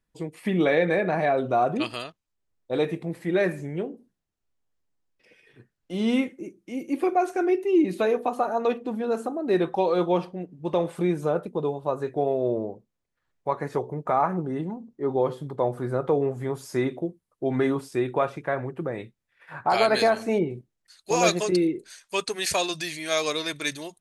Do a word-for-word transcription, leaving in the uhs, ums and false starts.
um filé, né, na realidade. Aham. Ela é tipo um filezinho. E, e, e foi basicamente isso. Aí eu faço a noite do vinho dessa maneira. Eu, co- eu gosto de botar um frisante quando eu vou fazer com, com a questão com carne mesmo. Eu gosto de botar um frisante ou um vinho seco, ou meio seco. Acho que cai muito bem. Cai Agora que é mesmo. assim, quando a Qu- Quando, gente. quando tu me falou de vinho agora, eu lembrei de um.